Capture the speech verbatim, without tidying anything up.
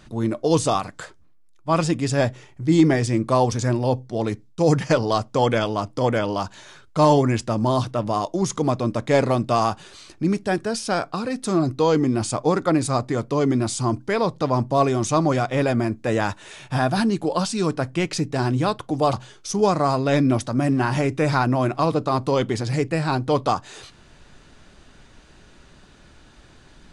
kuin Ozark. Varsinkin se viimeisin kausi, sen loppu oli todella, todella, todella kaunista, mahtavaa, uskomatonta kerrontaa. Nimittäin tässä Arizonan toiminnassa, organisaatiotoiminnassa on pelottavan paljon samoja elementtejä. Vähän niin kuin asioita keksitään jatkuvasti suoraan lennosta, mennään, hei tehdään noin, aloitetaan toi bisnes, hei tehdään tota.